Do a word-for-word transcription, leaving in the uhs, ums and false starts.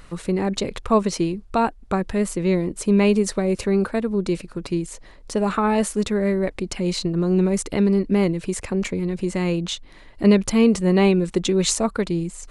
in abject poverty, but by perseverance he made his way through incredible difficulties to the highest literary reputation among the most eminent men of his country and of his age, and obtained the name of the Jewish Socrates.